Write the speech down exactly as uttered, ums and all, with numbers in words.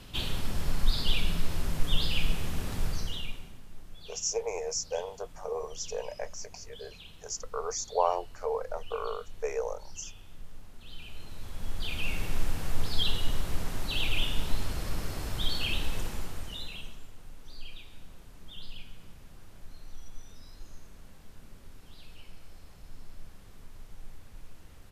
Licinius then deposed and executed his erstwhile co-emperor Valens.